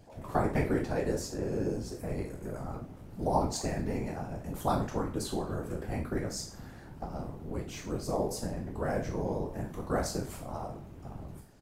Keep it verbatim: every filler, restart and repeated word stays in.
Chronic pancreatitis is a uh, long-standing uh, inflammatory disorder of the pancreas, uh, which results in gradual and progressive uh,